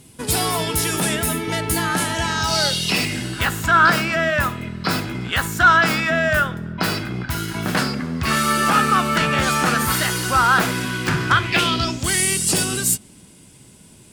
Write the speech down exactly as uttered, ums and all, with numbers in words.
Told you in the midnight hour. Yes, I am. Yes, I am. One more thing is gonna set right. I'm gonna